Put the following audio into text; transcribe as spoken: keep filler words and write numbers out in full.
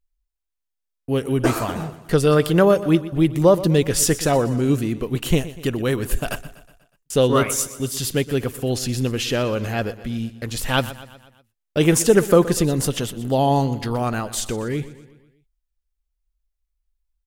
would would be fine. Because they're like, you know what, we we'd love to make a six hour movie, but we can't get away with that. So right. let's let's just make like a full season of a show and have it be and just have like instead of focusing on such a long drawn out story,